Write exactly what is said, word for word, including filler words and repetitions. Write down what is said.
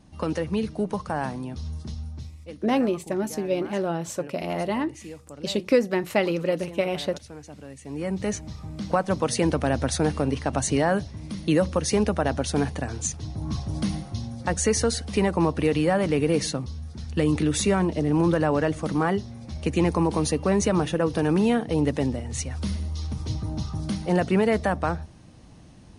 con tres mil cupos cada año. Megnéztem azt, hogy vajon elalszok-e erre, és hogy közben felébredek-e esetleg. cuatro por ciento para personas con discapacidad y dos por ciento para personas trans. Accesos tiene como prioridad el egreso, la inclusión en el mundo laboral formal, que tiene como consecuencia mayor autonomía e independencia. En la primera etapa,